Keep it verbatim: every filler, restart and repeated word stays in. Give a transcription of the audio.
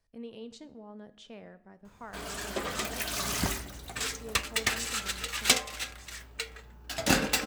In the ancient walnut chair by the hearth, he had told them to bring the